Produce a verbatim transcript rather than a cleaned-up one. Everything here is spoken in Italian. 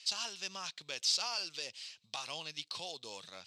Salve Macbeth, salve, barone di Cawdor.